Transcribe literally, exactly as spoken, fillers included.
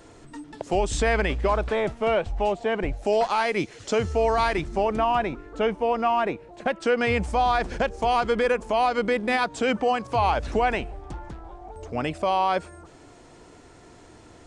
four seventy, got it there first, four seventy, four eighty, two four eighty, four ninety, two four ninety, at two million five, at five a bid, at five a bid now, two point five, twenty, twenty-five,